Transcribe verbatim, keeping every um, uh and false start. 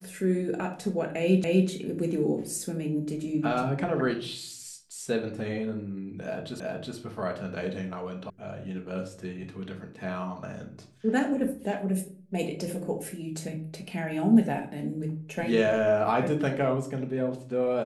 through up to what age, age with your swimming did you? Uh, I kind of reached seventeen, and uh, just uh, just before I turned eighteen, I went to uh, university to a different town, and well, that would have that would have made it difficult for you to to carry on with that and with training. Yeah, I did think I was going to be able to do it.